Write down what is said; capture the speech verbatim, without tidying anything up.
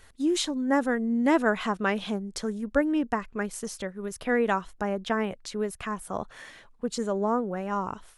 You shall never, never have my hen till you bring me back my sister who was carried off by a giant to his castle, which is a long way off."